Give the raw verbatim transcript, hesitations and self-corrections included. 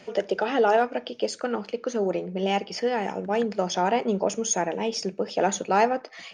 Kuulutati kahe laevavraki keskkonnaohtlikkuse uuring, mille järgi sõja ajal Vaindloo saare ning Osmussaare lähistel põhja lastud laevad